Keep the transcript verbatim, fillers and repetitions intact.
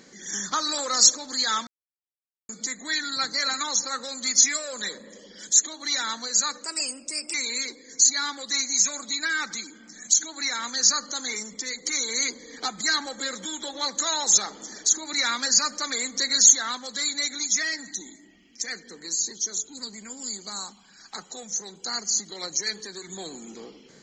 allora scopriamo quella che è la nostra condizione, scopriamo esattamente che siamo dei disordinati, scopriamo esattamente che abbiamo perduto qualcosa, scopriamo esattamente che siamo dei negligenti. Certo che se ciascuno di noi va a confrontarsi con la gente del mondo,